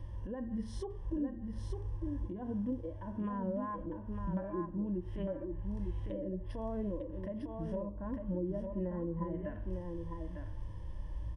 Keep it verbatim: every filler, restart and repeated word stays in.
ladde sukku ladde sukku yahdum e atma laako baɗo duuli feere eɗen coyno kadi volcan mo yaltinani haydara